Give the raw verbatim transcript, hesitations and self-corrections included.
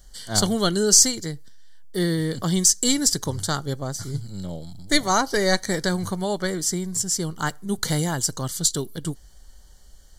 Ja. Så hun var nede og se det. Øh, og hendes eneste kommentar, vil jeg bare sige, no. det var, da, jeg, da hun kom over bag ved scenen, så siger hun, ej, nu kan jeg altså godt forstå, at du